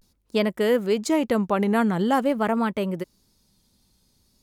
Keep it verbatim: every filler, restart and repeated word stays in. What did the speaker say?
எனக்கு veg item பண்ணினா நல்லாவே வர மாட்டேங்குது.